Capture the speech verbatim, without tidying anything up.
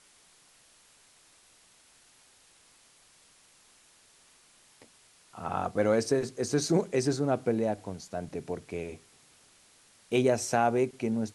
Ah, pero ese es, ese es un- esa es una pelea constante porque ella sabe que no